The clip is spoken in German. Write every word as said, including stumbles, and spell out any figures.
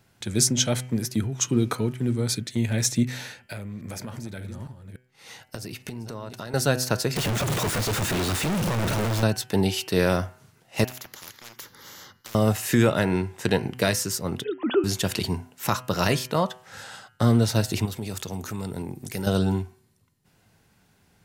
Wissenschaften ist die Hochschule, Code University heißt die. Ähm, was machen Sie da genau? Also ich bin dort einerseits tatsächlich einfach Professor für Philosophie und andererseits bin ich der Head äh, für, einen, für den geistes- und wissenschaftlichen Fachbereich dort. Ähm, das heißt, ich muss mich auch darum kümmern, einen generellen